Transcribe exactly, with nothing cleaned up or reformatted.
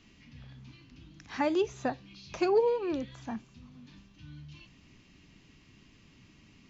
алиса ты умница